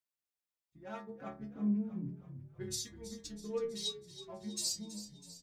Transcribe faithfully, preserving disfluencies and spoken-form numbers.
Tiago capítulo um, versículo vinte e dois ao vinte e cinco.